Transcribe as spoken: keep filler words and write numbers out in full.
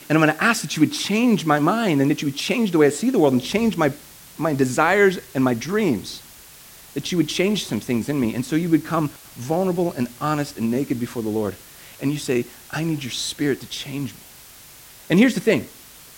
And I'm going to ask that you would change my mind and that you would change the way I see the world and change my, my desires and my dreams. That you would change some things in me. And so you would come vulnerable and honest and naked before the Lord. And you say, I need your Spirit to change me. And here's the thing.